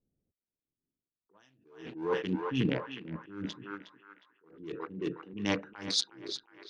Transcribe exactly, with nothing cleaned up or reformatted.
Glanville grew up in Teaneck, New Jersey, where he attended Teaneck High School.